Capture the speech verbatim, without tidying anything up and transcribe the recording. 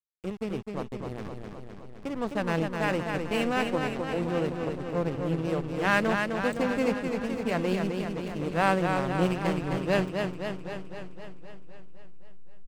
el derecho a tener amigos. Queremos analizar este tema con el apoyo del profesor Emilio Milano, docente de Justicia, Ley y Ciudad de la American University.